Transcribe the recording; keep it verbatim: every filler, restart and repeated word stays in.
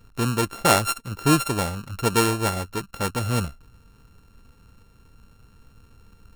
Then they crossed and cruised along until they arrived at Cartagena.